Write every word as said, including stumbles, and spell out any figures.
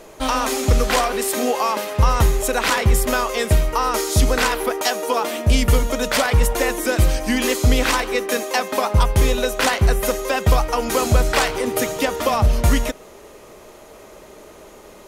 Uh, from the wildest water, uh, to the highest mountains, uh, you and I forever, even for the driest deserts. You lift me higher than ever. I feel as light as a feather, and when we're fighting together, we can